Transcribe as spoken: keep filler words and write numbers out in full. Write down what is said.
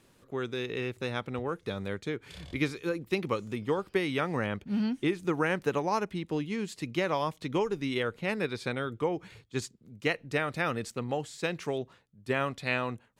where they if they happen to work down there too. Because like, think about it, the York Bay Yonge ramp mm-hmm. is the ramp that a lot of people use to get off to go to the Air Canada Centre, go just get downtown. It's the most central downtown